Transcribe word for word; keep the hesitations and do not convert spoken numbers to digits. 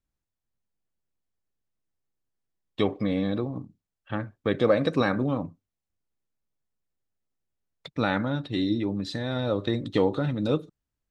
Chuột nè đúng không? Hả? Về cơ bản cách làm đúng không? Cách làm á thì ví dụ mình sẽ đầu tiên chuột á thì mình ướp